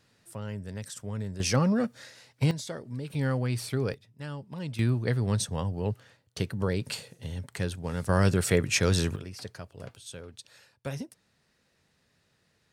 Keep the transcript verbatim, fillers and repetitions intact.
find the next one in the genre and start making our way through it. Now, mind you, every once in a while we'll take a break and because one of our other favorite shows has released a couple episodes. But I think